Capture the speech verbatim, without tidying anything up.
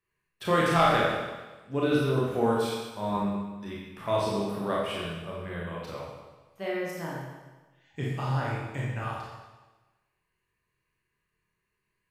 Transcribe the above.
Tori Taka, what is the report on the possible corruption of Miyamoto? There is none. If I am not